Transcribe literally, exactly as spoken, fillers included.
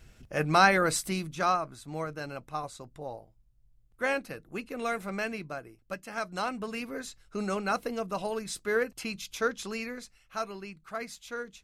admire a Steve Jobs more than an Apostle Paul. Granted, we can learn from anybody, but to have non-believers who know nothing of the Holy Spirit teach church leaders how to lead Christ's church